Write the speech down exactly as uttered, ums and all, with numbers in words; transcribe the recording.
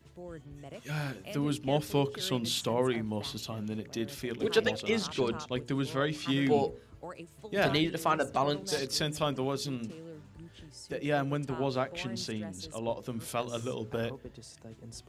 Yeah, there was more focus on story most of the time than it did feel like. Which I think is good. Like there was very few. But yeah, they needed to find a balance. At the same time, there wasn't. Yeah, and when there was action scenes, a lot of them felt a little bit